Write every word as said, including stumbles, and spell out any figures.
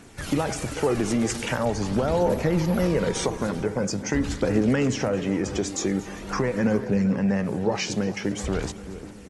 He likes to throw diseased cows as well, occasionally, you know, softening up defensive troops, but his main strategy is just to create an opening and then rush as many troops through it.